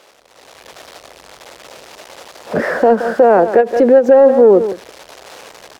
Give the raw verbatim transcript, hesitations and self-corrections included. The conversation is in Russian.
Ха-ха, как тебя зовут?